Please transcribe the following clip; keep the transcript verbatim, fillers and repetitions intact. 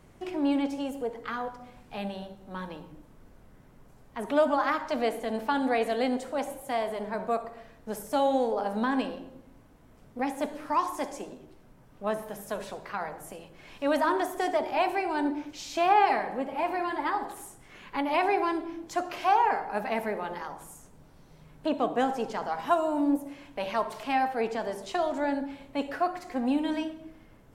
Communities without any money. As global activist and fundraiser Lynn Twist says in her book, The Soul of Money, reciprocity was the social currency. It was understood that everyone shared with everyone else, and everyone took care of everyone else. People built each other homes, they helped care for each other's children, they cooked communally,